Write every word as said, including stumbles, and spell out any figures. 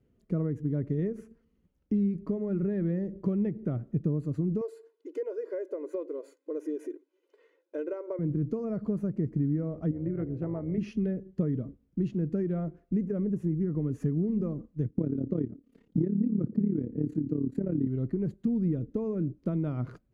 que ahora voy a explicar qué es, y cómo el Rebbe conecta estos dos asuntos y qué nos deja esto a nosotros, por así decir. El Rambam, entre todas las cosas que escribió, hay un libro que se llama Mishneh Torah. Mishneh Torah literalmente significa como el segundo después de la Torah. Y él mismo escribe en su introducción al libro que uno estudia todo el Tanaj,